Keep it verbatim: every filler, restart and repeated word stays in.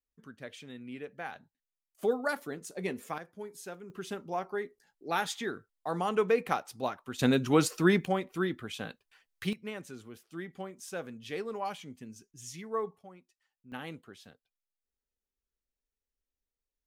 protection and need it bad. For reference, again, five point seven percent block rate. Last year, Armando Bacot's block percentage was three point three percent. Pete Nance's was three point seven. Jalen Washington's zero point nine percent.